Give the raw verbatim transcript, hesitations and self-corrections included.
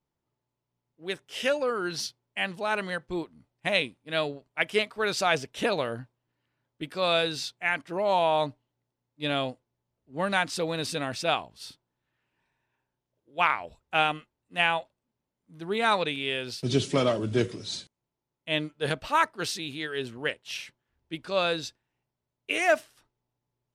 with killers and Vladimir Putin. Hey, you know, I can't criticize a killer because, after all, you know, we're not so innocent ourselves. Wow. Um, now, the reality is... It's just flat out ridiculous. And the hypocrisy here is rich, because if